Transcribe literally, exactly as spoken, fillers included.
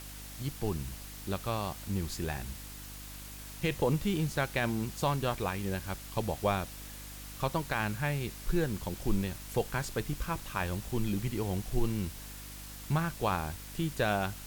ญี่ปุ่นแล้วก็นิวซีแลนด์เหตุผลที่ Instagram ซ่อนยอดไลค์เนี่ยนะครับเขาบอกว่าเขาต้องการให้เพื่อนของคุณเนี่ยโฟกัสไปที่ภาพถ่ายของคุณหรือวิดีโอของคุณมากกว่าที่จะ